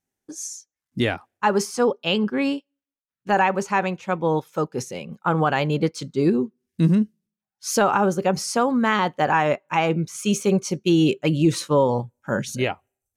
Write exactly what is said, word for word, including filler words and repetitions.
Yeah. I was so angry that I was having trouble focusing on what I needed to do. Mm-hmm. So I was like, I'm so mad that I, I'm ceasing to be a useful person. Yeah.